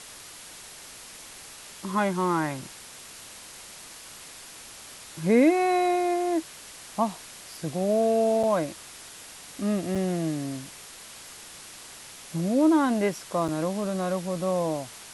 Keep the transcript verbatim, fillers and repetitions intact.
はいはい。へえ。あ、すごーい。うんうん。そうなんですか。なるほどなるほど。